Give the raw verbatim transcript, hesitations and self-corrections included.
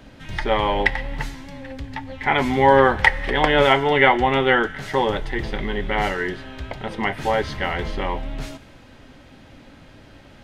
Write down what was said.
So kind of more, the only other, I've only got one other controller that takes that many batteries. That's my FlySky. So